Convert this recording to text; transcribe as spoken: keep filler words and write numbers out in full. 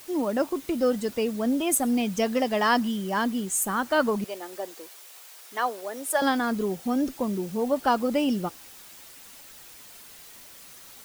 ಈ ಒಡಹುಟ್ಟಿದೋರ್ ಜೊತೆ ಒಂದೇ ಸಮನೆ ಜಗಳಗಳಾಗಿ ಆಗಿ ಸಾಕಾಗೋಗಿದೆ ನಂಗಂತೂ. ನಾವು ಒಂದ್ಸಲನಾದ್ರೂ ಹೊಂದ್ಕೊಂಡು ಹೋಗೋಕ್ಕಾಗೋದೇ ಇಲ್ವಾ?